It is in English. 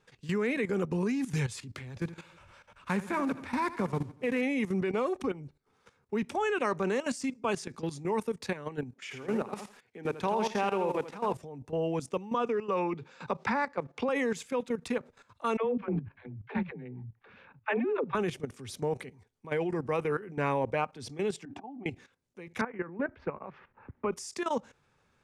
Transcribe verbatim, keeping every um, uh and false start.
You ain't gonna believe this, he panted. I found a pack of them. It ain't even been opened. We pointed our banana seat bicycles north of town, and sure enough, in the tall shadow of a telephone pole was the mother lode, a pack of Player's Filter Tip, unopened and beckoning. I knew the punishment for smoking. My older brother, now a Baptist minister, told me they cut your lips off, but still,